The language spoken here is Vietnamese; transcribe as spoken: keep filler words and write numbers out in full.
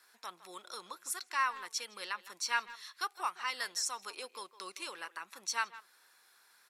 toàn vốn ở mức rất cao là trên mười lăm phần trăm, gấp khoảng hai lần so với yêu cầu tối thiểu là tám phần trăm.